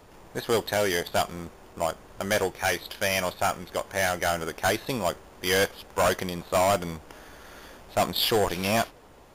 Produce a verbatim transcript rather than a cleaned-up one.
This will tell you if something like a metal cased fan or something's got power going to the casing, like the earth's broken inside and something's shorting out.